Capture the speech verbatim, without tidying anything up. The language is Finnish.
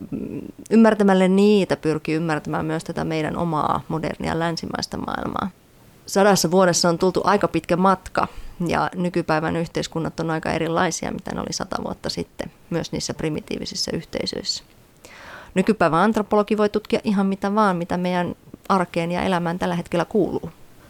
ymmärtämällä niitä pyrkii ymmärtämään myös tätä meidän omaa modernia länsimaista maailmaa. Sadassa vuodessa on tultu aika pitkä matka ja nykypäivän yhteiskunnat on aika erilaisia, mitä ne oli sata vuotta sitten, myös niissä primitiivisissä yhteisöissä. Nykypäivän antropologi voi tutkia ihan mitä vaan, mitä meidän arkeen ja elämään tällä hetkellä kuuluu.